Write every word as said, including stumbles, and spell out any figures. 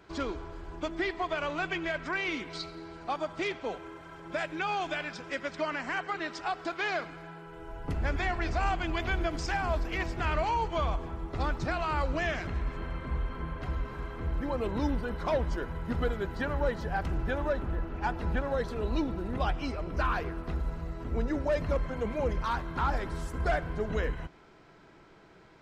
to the people that are living their dreams, of a people that know that it's, if it's going to happen, it's up to them. And they're resolving within themselves, it's not over until I win. You in a losing culture. You've been in a generation after generation after generation of losing. You're like, E, I'm tired. When you wake up in the morning, I, I expect to win.